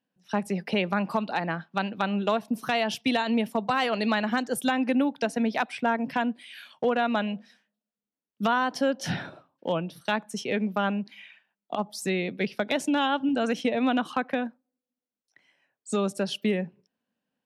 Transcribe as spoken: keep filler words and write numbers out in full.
fragt sich, okay, wann kommt einer? Wann, wann läuft ein freier Spieler an mir vorbei und in meine Hand ist lang genug, dass er mich abschlagen kann? Oder man wartet und fragt sich irgendwann, ob sie mich vergessen haben, dass ich hier immer noch hocke. So ist das Spiel.